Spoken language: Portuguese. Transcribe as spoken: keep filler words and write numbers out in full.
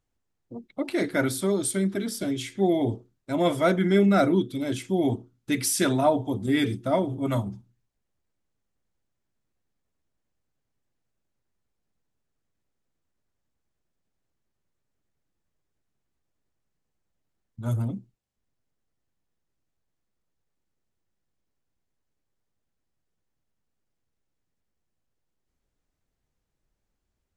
Ok, cara, isso, isso é interessante. Tipo, é uma vibe meio Naruto, né? Tipo, ter que selar o poder e tal, ou não? Aham.